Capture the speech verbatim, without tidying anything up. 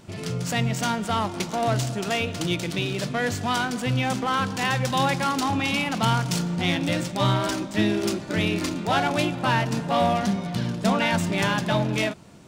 Send your sons off before it's too late, and you can be the first ones in your block to have your boy come home in a box. And it's one, two, three, what are we fighting for? Don't ask me, I don't give